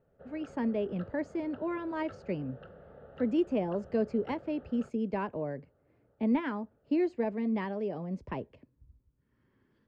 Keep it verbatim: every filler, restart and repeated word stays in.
every Sunday in person or on live stream. For details, go to F A P C dot org. And now, here's Reverend Natalie Owens Pike.